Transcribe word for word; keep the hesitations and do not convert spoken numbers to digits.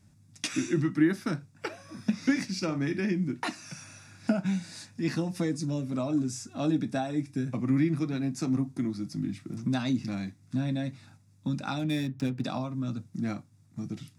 Überprüfen. Vielleicht ist da mehr dahinter. Ich hoffe jetzt mal für alles, alle Beteiligten. Aber Urin kommt ja nicht so am Rücken raus zum Beispiel. Nein. Nein, nein. nein. Und auch nicht äh, bei den Armen. Oder? Ja, oder